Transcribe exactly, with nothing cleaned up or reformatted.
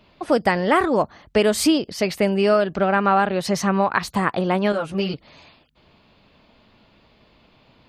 No fue tan largo, pero sí se extendió el programa Barrio Sésamo hasta el año dos mil.